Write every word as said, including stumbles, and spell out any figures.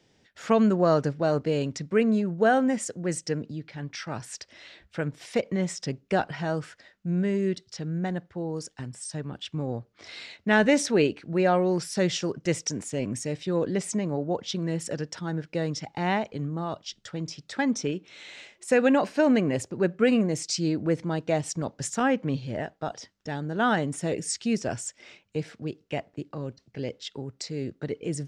from the world of well-being to bring you wellness wisdom you can trust, from fitness to gut health, mood to menopause, and so much more. Now, this week, we are all social distancing. So if you're listening or watching this at a time of going to air in March twenty twenty, so we're not filming this, but we're bringing this to you with my guest not beside me here, but down the line. So excuse us if we get the odd glitch or two, but it is